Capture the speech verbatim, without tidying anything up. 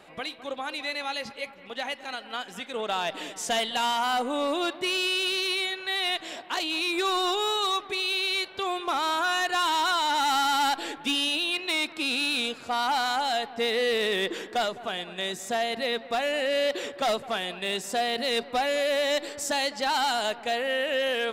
बड़ी कुर्बानी देने वाले एक मुजाहिद का ना जिक्र हो रहा है, सलाहुद्दीन अय्यूबी तुम्हारा दीन की खातिर कफन सर पर कफन सर पर सजा कर